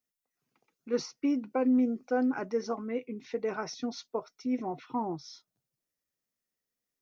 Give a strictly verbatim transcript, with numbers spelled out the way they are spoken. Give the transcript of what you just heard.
Le speed badminton a désormais une fédération sportive en France.